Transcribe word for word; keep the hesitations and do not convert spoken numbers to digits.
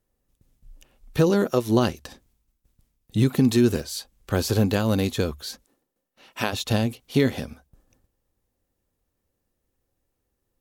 Pillar of light. You can do this, President Dallin H. Oaks. Hashtag hear him.